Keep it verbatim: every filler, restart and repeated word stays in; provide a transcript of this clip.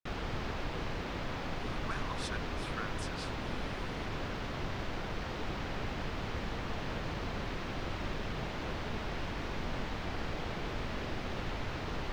Well, said Miss Francis.